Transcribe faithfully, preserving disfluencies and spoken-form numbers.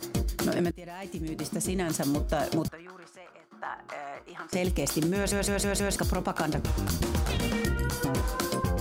No en mä tiedä äitimyytistä sinänsä, mutta, mutta juuri se, että äh, ihan selkeästi myös, myös, myös, myös propaganda.